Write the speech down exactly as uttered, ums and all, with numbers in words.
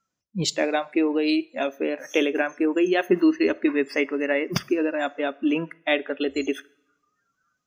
Instagram की हो गई या फिर टेलीग्राम की हो गई या फिर दूसरी आपकी वेबसाइट वगैरह है उसकी अगर यहाँ पे आप लिंक ऐड कर लेते